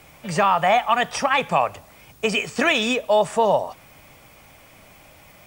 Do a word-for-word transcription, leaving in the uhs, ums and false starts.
Eggs are there on a tripod? Is it three or four?